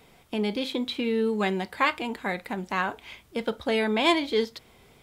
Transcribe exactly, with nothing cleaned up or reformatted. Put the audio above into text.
In addition to when the Kraken card comes out, if a player manages